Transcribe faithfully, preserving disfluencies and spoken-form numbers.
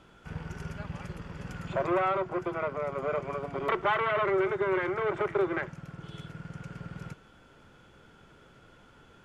சரியான போட்டு நடக்குது அந்த பேரை முழுக்க பார்வையாளர்கள் நின்னுக்குங்க. இன்னும் ஒரு சுற்று இருக்குண்ணே.